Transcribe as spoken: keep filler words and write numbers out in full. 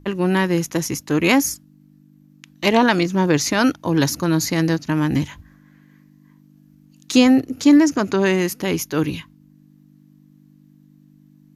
alguna de estas historias? ¿Era la misma versión o las conocían de otra manera? ¿Quién, quién les contó esta historia?